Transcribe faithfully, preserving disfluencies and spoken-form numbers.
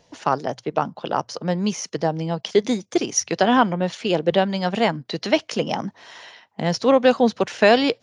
fallet vid bankkollaps om en missbedömning av kreditrisk, utan det handlar om en felbedömning av ränteutvecklingen. En stor obligationsportfölj